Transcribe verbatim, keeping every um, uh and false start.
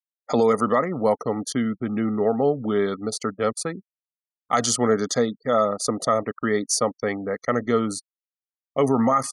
Hello, everybody. Welcome to The New Normal with Mister Dempsey. I just wanted to take uh, some time to create something that kind of goes over my